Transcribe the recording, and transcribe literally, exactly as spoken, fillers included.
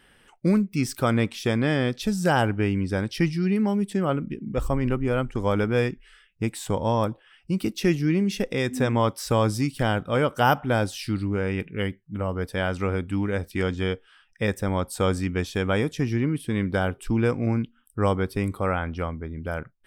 اون دیسکانکشنه چه ضربه‌ای میزنه؟ چه جوری ما میتونیم، الان بخوام اینو بیارم تو قالب یک سوال، اینکه چه جوری میشه اعتماد سازی کرد؟ آیا قبل از شروع رابطه از راه دور احتیاج اعتماد سازی بشه و یا چه جوری میتونیم در طول اون رابطه این کار رو انجام بدیم؟ در